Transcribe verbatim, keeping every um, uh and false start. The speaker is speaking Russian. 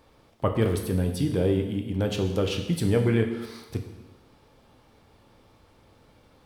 по первости найти, да, и, и, и начал дальше пить. У меня были